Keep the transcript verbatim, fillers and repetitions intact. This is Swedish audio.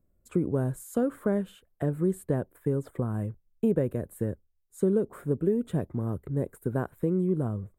Streetwear so fresh, every step feels fly. eBay gets it. So look for the blue check mark next to that thing you love.